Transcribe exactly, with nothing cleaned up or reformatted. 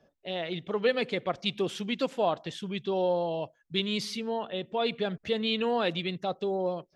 Eh, il problema è che è partito subito forte, subito benissimo, e poi pian pianino è diventato